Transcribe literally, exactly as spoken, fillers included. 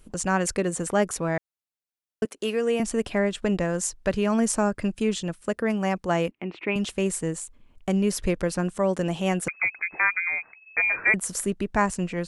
was not as good as his legs were. He looked eagerly into the carriage windows, but he only saw a confusion of flickering lamplight and strange faces, and newspapers unfurled in the hands of, of sleepy passengers.